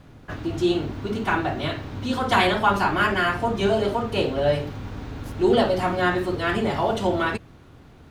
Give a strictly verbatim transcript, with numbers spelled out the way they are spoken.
จริงๆพฤติกรรมแบบเนี้ยพี่เข้าใจนะความสามารถนาโคตรเยอะเลยโคตรเก่งเลยรู้แหละไปทำงานไปฝึกงานที่ไหนเขาก็ชมมา